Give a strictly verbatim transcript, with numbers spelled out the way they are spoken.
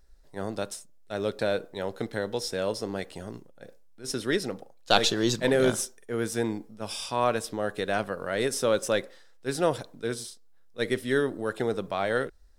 you know, that's, I looked at, you know, comparable sales. I'm like, you know, this is reasonable. It's actually like, reasonable. And it yeah. was, it was in the hottest market ever. Right. So it's like, there's no, there's like, if you're working with a buyer,